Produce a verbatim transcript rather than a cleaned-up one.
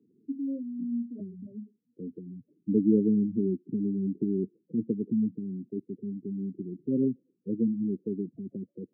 Big everyone who is tuning into Thanks for the Time and thanks for coming to me to the Twitter. Again, I'm your favorite podcast.